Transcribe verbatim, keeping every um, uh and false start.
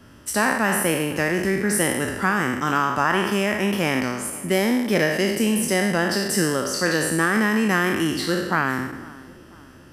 Start by saving thirty-three percent with Prime on all body care and candles. Then get a fifteen stem bunch of tulips for just nine ninety-nine each with Prime.